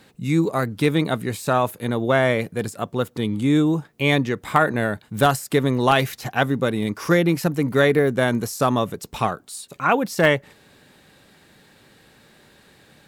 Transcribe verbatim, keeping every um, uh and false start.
you are giving of yourself in a way that is uplifting you and your partner, thus giving life to everybody and creating something greater than the sum of its parts. I would say